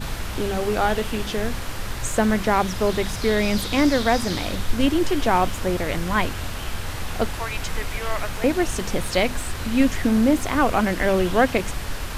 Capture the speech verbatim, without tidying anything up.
You know, we are the future. Summer jobs build experience and a resume, leading to jobs later in life. According to the Bureau of Labor Statistics, youth who miss out on an early work experience